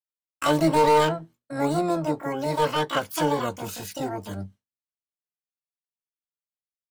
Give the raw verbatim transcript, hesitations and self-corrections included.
Aldi berean, mugimenduko liderrak artzeleratu zizkiguten.